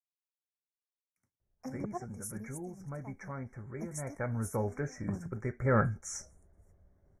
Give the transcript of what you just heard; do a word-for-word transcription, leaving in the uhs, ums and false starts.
These individuals may be trying to reenact unresolved issues with their parents.